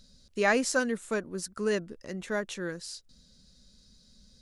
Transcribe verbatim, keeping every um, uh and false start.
The ice underfoot was glib and treacherous.